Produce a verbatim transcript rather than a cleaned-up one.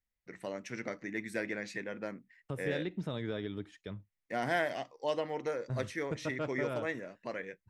falan çocuk aklıyla güzel gelen şeylerden. e, Kasiyerlik mi sana güzel geliyordu küçükken? Ya he, o adam orada açıyor şeyi koyuyor falan ya parayı.